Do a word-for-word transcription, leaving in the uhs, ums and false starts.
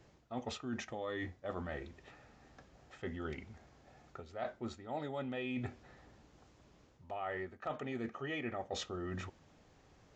Uncle Scrooge toy ever made, figurine, because that was the only one made by the company that created Uncle Scrooge.